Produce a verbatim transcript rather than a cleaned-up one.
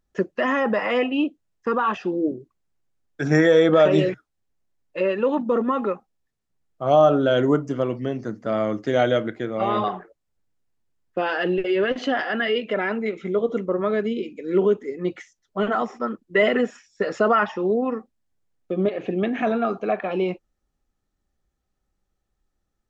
سبتها بقالي سبع شهور. اللي هي ايه بقى دي؟ تخيل. آه، لغة برمجة. اه، ال- الويب ديفلوبمنت انت قلت لي عليه قبل كده. اه. اه. فاللي يا باشا انا ايه كان عندي في لغة البرمجة دي لغة نيكست، وانا اصلا دارس سبع شهور في الم- في المنحة اللي انا قلت لك عليها.